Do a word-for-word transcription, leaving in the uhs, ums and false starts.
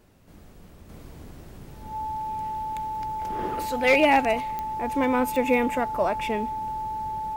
So there you have it. That's my Monster Jam truck collection.